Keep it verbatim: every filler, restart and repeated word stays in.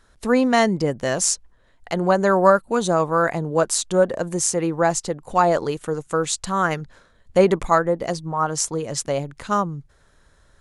Three men did this, and when their work was over and what stood of the city rested quietly for the first time, they departed as modestly as they had come.